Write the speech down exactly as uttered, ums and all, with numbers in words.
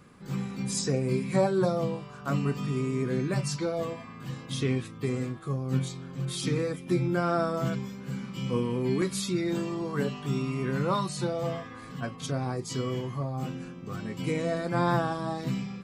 Say hello, I'm repeater, let's go. Shifting course, shifting not. Oh, it's you, repeater also. I've tried so hard, but again I